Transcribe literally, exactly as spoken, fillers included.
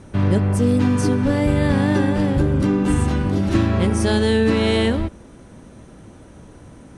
Looked into my eyes and saw the real